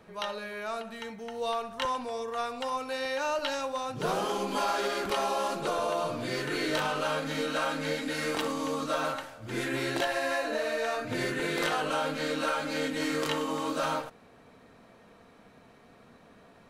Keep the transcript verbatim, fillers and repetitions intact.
Vale andimbuan dromo rangone alewan Domai rondo miri alangi langi ni uda Miri lele miri alangi langi ni uda